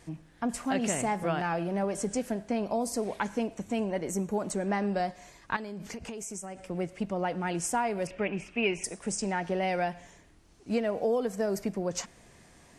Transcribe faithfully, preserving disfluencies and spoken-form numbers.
I'm twenty-seven okay, right. now, you know, it's a different thing. Also, I think the thing that is important to remember, and in cases like with people like Miley Cyrus, Britney Spears, Christina Aguilera, you know, all of those people were